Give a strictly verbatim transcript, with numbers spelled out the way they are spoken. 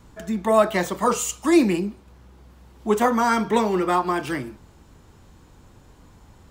The broadcast of her screaming with her mind blown about my dream.